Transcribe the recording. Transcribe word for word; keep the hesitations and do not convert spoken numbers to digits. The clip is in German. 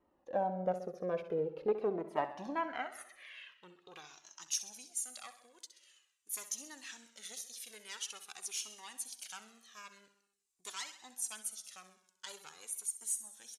ähm, dass du zum Beispiel Knäcke mit Sardinen isst und, oder Anchovies sind auch gut. Sardinen haben richtig viele Nährstoffe, also schon neunzig Gramm haben dreiundzwanzig Gramm Eiweiß. Das ist eine